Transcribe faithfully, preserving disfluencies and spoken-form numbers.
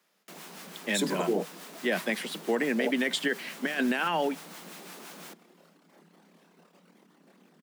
And, Super uh, cool. Yeah, thanks for supporting. And maybe next year, man, now